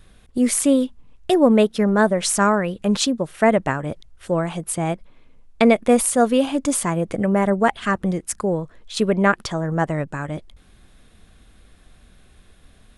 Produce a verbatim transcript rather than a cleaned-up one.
You see, it will make your mother sorry and she will fret about it, Flora had said. And at this, Sylvia had decided that no matter what happened at school, she would not tell her mother about it.